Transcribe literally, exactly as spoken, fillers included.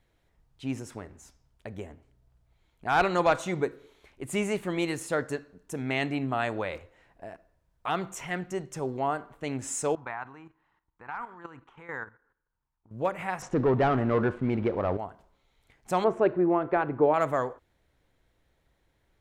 Jesus wins again. Now, I don't know about you, but it's easy for me to start to, demanding my way. Uh, I'm tempted to want things so badly that I don't really care what has to go down in order for me to get what I want. It's almost like we want God to go out of our